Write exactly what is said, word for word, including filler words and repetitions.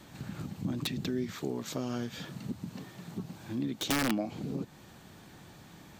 One, two, three, four, five. I need a camel.